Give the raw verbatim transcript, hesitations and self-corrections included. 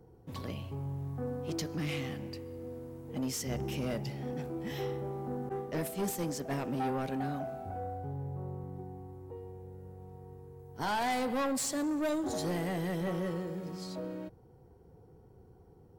He took my hand and he said, "Kid, there are a few things about me you ought to know. I won't send roses